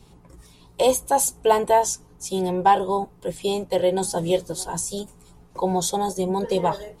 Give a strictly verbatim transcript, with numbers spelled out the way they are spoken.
Estas plantas, sin embargo, prefieren terrenos abiertos, así como zonas de monte bajo.